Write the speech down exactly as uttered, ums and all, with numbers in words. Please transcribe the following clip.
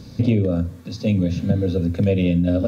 Thank you, uh, distinguished members of the committee. And uh,